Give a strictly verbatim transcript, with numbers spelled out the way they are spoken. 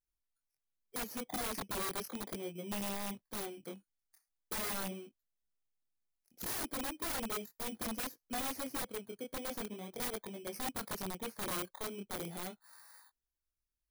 ese conocimiento es como tenerlo muy en cuenta. Eh, sí, tú me entiendes. Entonces, no sé si de pronto que tengas alguna otra recomendación, porque si me gustaría con mi pareja